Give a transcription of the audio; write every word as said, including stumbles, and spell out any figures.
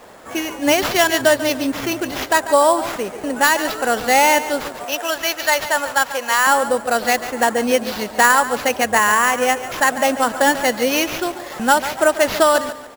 que neste ano de dois mil e vinte e cinco destacou-se em vários projetos, inclusive já estamos na final do projeto Cidadania Digital, você que é da área, sabe da importância disso. Nossos professores